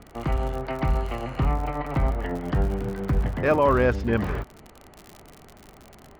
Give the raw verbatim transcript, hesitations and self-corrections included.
L R S Nimbus.